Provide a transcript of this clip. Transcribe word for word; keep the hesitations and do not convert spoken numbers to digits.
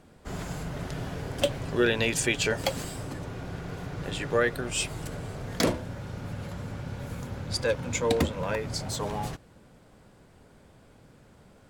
Really neat feature is your breakers, step controls and lights and so on.